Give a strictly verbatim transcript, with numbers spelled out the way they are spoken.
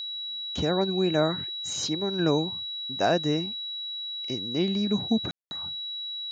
Caron Wheeler, Simon Law, Dadday et Nellee Hooper.